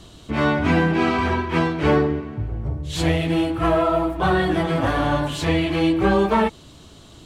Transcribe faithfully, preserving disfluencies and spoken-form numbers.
Shady Grove, my little love, Shady Grove.